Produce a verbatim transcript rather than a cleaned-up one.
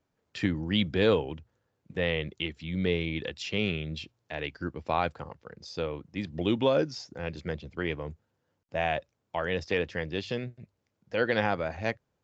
to rebuild than if you made a change at a group of five conference. So these blue bloods, and I just mentioned three of them, that are in a state of transition, they're going to have a heck